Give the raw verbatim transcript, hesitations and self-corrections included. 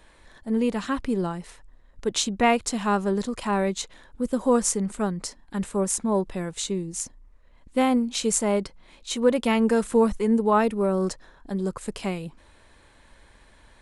and lead a happy life, but she begged to have a little carriage with a horse in front and for a small pair of shoes. Then, she said, she would again go forth in the wide world and look for Kay.